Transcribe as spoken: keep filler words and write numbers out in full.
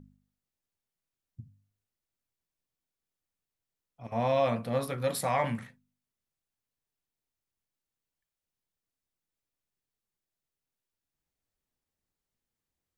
اه، انت قصدك درس عمرو.